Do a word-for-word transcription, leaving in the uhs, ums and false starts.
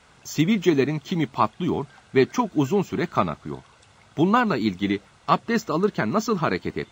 Sivilcelerin kimi patlıyor ve çok uzun süre kan akıyor. Bunlarla ilgili abdest alırken nasıl hareket etmeli?